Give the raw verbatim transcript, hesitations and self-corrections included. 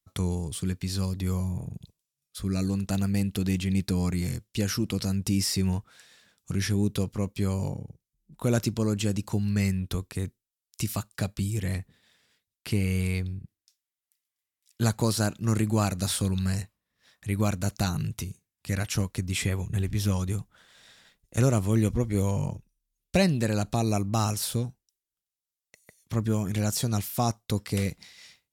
sull'episodio sull'allontanamento dei genitori, è piaciuto tantissimo, ho ricevuto proprio quella tipologia di commento che ti fa capire che la cosa non riguarda solo me, riguarda tanti, che era ciò che dicevo nell'episodio. E allora voglio proprio prendere la palla al balzo, proprio in relazione al fatto che